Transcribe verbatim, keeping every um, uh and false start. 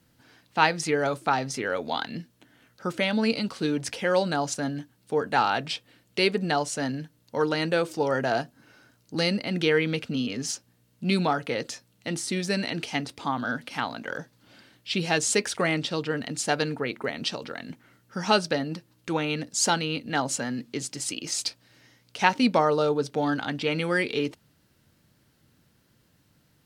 five zero five zero one. Her family includes Carol Nelson, Fort Dodge, David Nelson, Orlando, Florida, Lynn and Gary McNeese, Newmarket, and Susan and Kent Palmer, Callender. She has six grandchildren and seven great-grandchildren. Her husband, Dwayne Sonny Nelson, is deceased. Kathy Barlow was born on January eighth,